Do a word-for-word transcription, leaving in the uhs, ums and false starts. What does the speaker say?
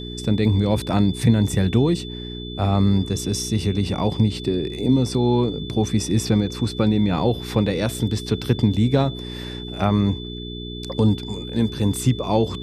Dann denken wir oft an finanziell durch. Ähm, das ist sicherlich auch nicht äh, immer so. Profis ist, wenn wir jetzt Fußball nehmen, ja auch von der ersten bis zur dritten Liga. Ähm, und im Prinzip auch